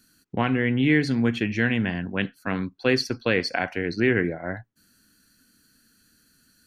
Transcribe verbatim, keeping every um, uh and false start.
Wandering years in which a journeyman went from place to place after his leverjahr.